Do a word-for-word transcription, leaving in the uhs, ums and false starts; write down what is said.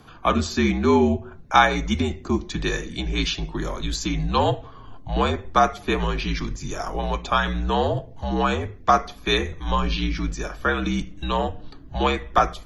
How to say no, I didn't cook today in Haitian Creole. You say non, moi pas fait manger jodi a. One more time, non, moi pas fait manger jodi a. Friendly, non, moi pas